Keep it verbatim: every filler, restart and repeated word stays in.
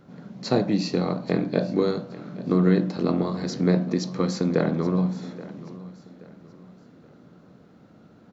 Cai Bixia and Edwy Lyonet Talma has Met This Person that I know of